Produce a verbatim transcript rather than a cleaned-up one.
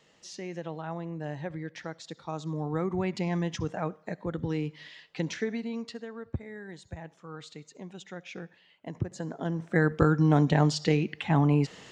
say that allowing the heavier trucks to cause more roadway damage without equitably contributing to their repair is bad for our state's infrastructure and puts an unfair burden on downstate counties.